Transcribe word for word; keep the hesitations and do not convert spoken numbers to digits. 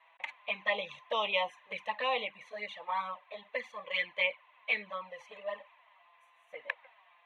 En tales historias destacaba el episodio llamado El pez sonriente, en donde Silver se